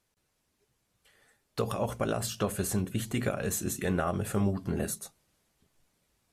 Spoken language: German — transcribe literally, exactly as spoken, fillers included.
Doch auch Ballaststoffe sind wichtiger, als es ihr Name vermuten lässt.